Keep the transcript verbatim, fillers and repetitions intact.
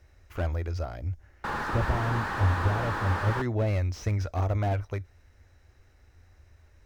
friendly design. Stefan and data from every weigh-in syncs automatically